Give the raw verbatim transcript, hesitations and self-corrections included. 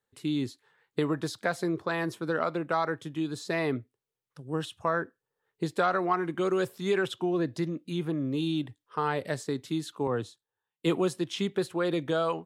Tease. They were discussing plans for their other daughter to do the same. The worst part? His daughter wanted to go to a theater school that didn't even need high S A T scores. It was the cheapest way to go,